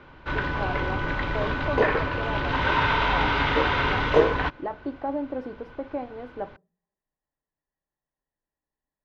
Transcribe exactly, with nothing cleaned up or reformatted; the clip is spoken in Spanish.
La picas en trocitos pequeños, la